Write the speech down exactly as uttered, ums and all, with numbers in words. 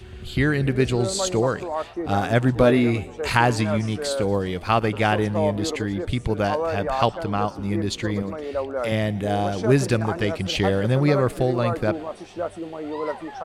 hear individuals' story. Uh, everybody has a unique story of how they got in the industry, people that have helped them out in the industry, and, and uh, wisdom that they can share. And then we have our full-length ep-